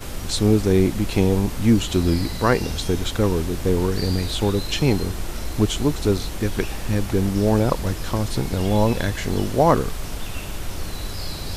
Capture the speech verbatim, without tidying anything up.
As soon as they became used to the brightness, they discovered that they were in a sort of chamber which looked as if it had been worn out by constant and long action of water.